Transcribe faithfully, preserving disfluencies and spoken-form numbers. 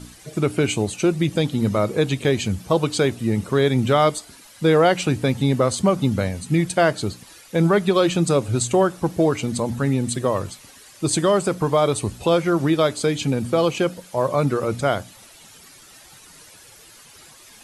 Elected officials should be thinking about education, public safety, and creating jobs. They are actually thinking about smoking bans, new taxes, and regulations of historic proportions on premium cigars. The cigars that provide us with pleasure, relaxation, and fellowship are under attack.